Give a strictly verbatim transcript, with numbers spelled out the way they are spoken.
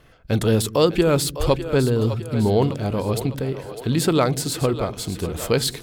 Andreas Odbjergs popballade I morgen er der også en dag er lige så langtidsholdbar, som den er frisk,